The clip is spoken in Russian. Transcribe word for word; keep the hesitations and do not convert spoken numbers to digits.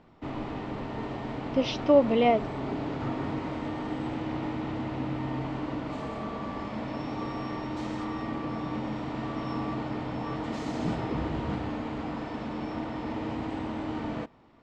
Ты что, блядь?